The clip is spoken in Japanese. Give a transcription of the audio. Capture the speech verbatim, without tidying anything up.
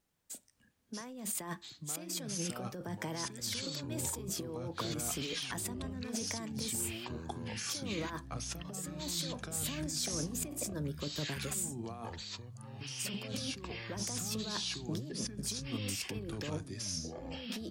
毎朝聖書の御言葉からショートメッセージをお送りする朝マナの時間です。今日はホセア書さん章に節の御言葉です。そこで私は銀、純をつけると大麦